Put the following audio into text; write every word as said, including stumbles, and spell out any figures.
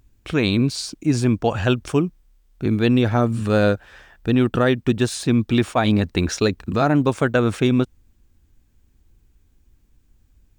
trains is impo- helpful when you have uh, when you try to just simplifying at things. Like Warren Buffett have a famous